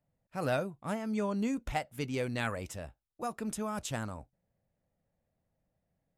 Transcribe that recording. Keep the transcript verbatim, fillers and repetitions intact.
Hello, I am your new pet video narrator. Welcome to our channel.